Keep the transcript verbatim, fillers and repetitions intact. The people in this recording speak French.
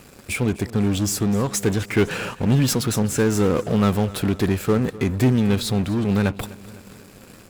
Des technologies sonores, c'est-à-dire qu'en mille huit cent soixante-seize, on invente le téléphone et dès mille neuf cent douze, on a la